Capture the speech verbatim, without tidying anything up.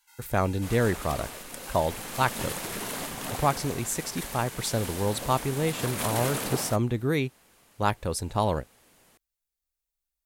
are found in dairy product, called lactose. Approximately sixty-five percent of the world's population are, to some degree, lactose intolerant.